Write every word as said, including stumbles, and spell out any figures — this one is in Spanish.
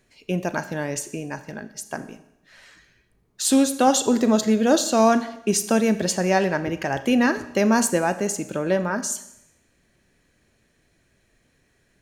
internacionales y nacionales también. Sus dos últimos libros son Historia empresarial en América Latina, temas, debates y problemas.